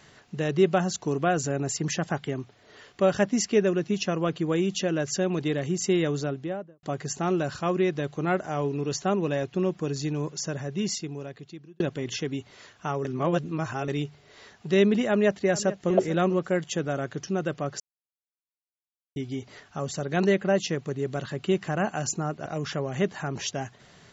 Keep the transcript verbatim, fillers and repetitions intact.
د دې بحث کوربه زه نسیم شفق یم. په ختیځ کې دولتي چارواکي وایي چې له څه مودې راهیسې یو ځل بیا د پاکستان له خاورې د کونړ او نورستان ولایتونو پر ځینو سرحدي سیمو راکټي بریدونه پیل شوي او المواد مهال لري. د ملي امنیت ریاست پرون اعلان وکړ چې د راکټونه د پاکستان او څرګنده کړه چې په دې برخه کې کره اسناد او شواهد هم شته.